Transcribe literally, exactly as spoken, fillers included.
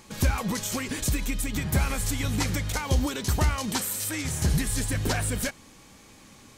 Without retreat, stick it to your dynasty, you leave the coward with a crown deceased. This is that passive